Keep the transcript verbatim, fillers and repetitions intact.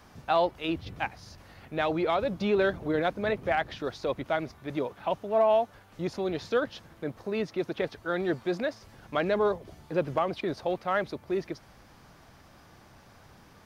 L H S. Now, we are the dealer, we are not the manufacturer, so if you find this video helpful at all, useful in your search, then please give us the chance to earn your business. My number is at the bottom of the screen this whole time, so please give us